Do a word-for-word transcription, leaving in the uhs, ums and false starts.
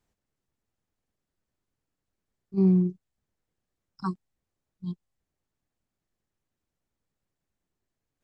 嗯，好。嗯